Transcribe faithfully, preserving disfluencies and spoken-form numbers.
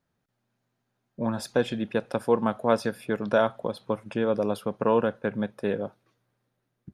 Una specie di piattaforma quasi a fior d'acqua sporgeva dalla sua prora e permetteva